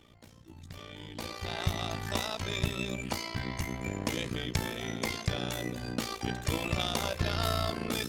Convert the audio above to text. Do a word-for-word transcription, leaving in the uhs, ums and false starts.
לחבר, והבאתן את כל האדם